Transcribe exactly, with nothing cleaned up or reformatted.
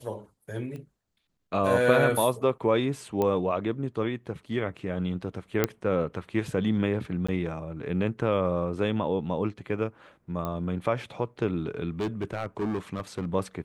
فاهمني؟ اه آه فاهم ف... قصدك كويس، و... وعجبني طريقة تفكيرك. يعني انت تفكيرك ت... تفكير سليم مية في المية، لان انت زي ما ما قلت كده، ما, ما ينفعش تحط ال... البيض بتاعك كله في نفس الباسكت.